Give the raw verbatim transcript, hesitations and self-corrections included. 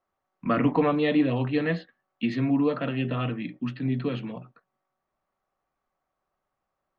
Barruko mamiari dagokionez, izenburuak argi eta garbi uzten ditu asmoak.